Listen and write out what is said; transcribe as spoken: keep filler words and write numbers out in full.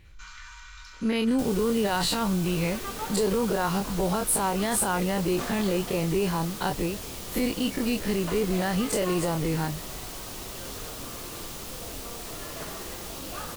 ਮੈਨੂੰ ਉਦੋਂ ਨਿਰਾਸ਼ਾ ਹੁੰਦੀ ਹੈ ਜਦੋਂ ਗ੍ਰਾਹਕ ਬਹੁਤ ਸਾਰੀਆਂ ਸਾੜੀਆਂ ਦੇਖਣ ਲਈ ਕਹਿੰਦੇ ਹਨ ਅਤੇ ਫਿਰ ਇੱਕ ਵੀ ਖਰੀਦੇ ਬਿਨਾਂ ਹੀ ਚਲੇ ਜਾਂਦੇ ਹਨ।